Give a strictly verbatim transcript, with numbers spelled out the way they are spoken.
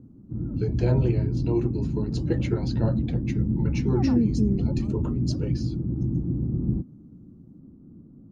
Lindenlea is notable for its picturesque architecture, mature trees and plentiful green space.